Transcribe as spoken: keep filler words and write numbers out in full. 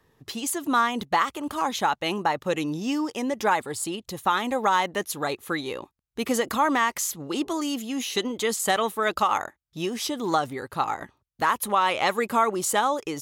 Peace of mind back in car shopping by putting you in the driver's seat to find a ride that's right for you. Because at CarMax, we believe you shouldn't just settle for a car. You should love your car. That's why every car we sell is